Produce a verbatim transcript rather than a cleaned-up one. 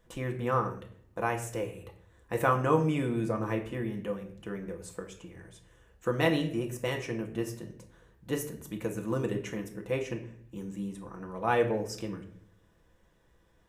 tears beyond, but I stayed. I found no muse on Hyperion during, during those first years. For many, the expansion of distant distance because of limited transportation, and these were unreliable skimmers.